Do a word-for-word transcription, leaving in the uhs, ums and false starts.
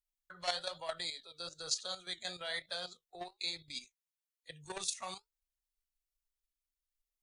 by the body. So this distance we can write as O A B. It goes from